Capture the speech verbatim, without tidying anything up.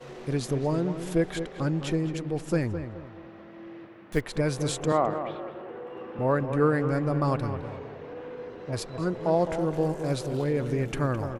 It is the one fixed, unchangeable thing, fixed as the stars, more enduring than the mountain, as unalterable as the way of the eternal.